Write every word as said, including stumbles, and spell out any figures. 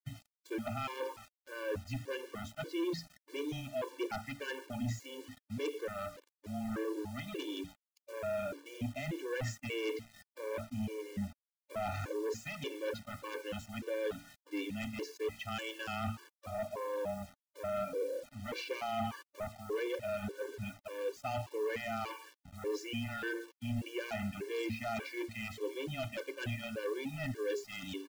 So you have uh, different perspectives. Many of the African policy makers were really uh, being interested uh, in uh, receiving multiple partners, whether the United States, China, uh, or uh, Russia, uh, Korea, uh, uh, South Korea, Brazil, India, Indonesia, Turkey. So many of the African nations are really interested in